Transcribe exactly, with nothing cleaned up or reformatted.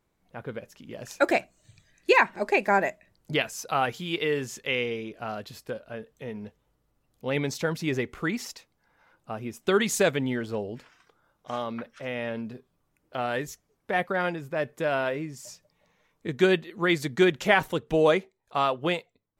Malkovetsky, yes. Okay. Yeah, okay, got it. Yes, uh, he is a, uh, just a, a, in layman's terms, he is a priest. Uh, he's thirty-seven years old. Um, and uh, his background is that uh, he's a good, raised a good Catholic boy, uh, went